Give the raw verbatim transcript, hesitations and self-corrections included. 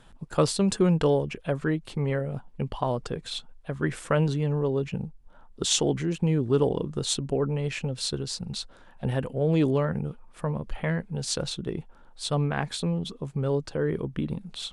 Accustomed to indulge every chimera in politics, every frenzy in religion, the soldiers knew little of the subordination of citizens, and had only learned from apparent necessity some maxims of military obedience.